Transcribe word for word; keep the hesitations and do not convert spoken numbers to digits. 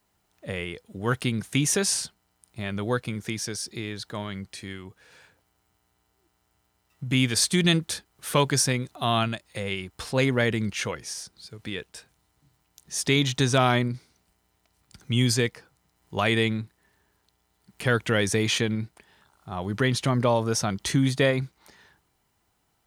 a working thesis, and the working thesis is going to be the student focusing on a playwriting choice. So be it stage design, music, lighting, characterization. Uh, we brainstormed all of this on Tuesday.